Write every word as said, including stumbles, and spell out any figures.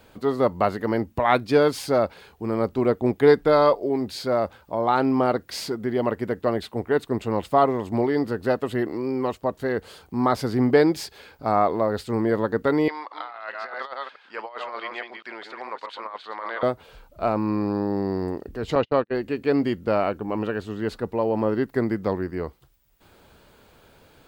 De, bàsicament platges, una natura concreta, uns landmarks, diríem, arquitectònics concrets, com són els faros, els molins, etcètera. O sigui, no es pot fer masses invents, la gastronomia és la que tenim, etcètera. Llavors, una línia continuista com no pot ser d'una altra manera. Um, que això, això, què, què, què han dit, de, a més aquests dies que plou a Madrid, què han dit del vídeo?